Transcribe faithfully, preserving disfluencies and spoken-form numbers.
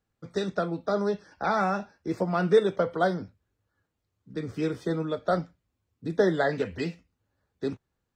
Tel talutan ah if mandele pipeline den vier senulatan dita line gabe